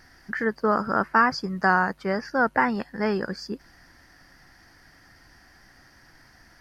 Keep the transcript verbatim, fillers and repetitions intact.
制作和发行的角色扮演类游戏。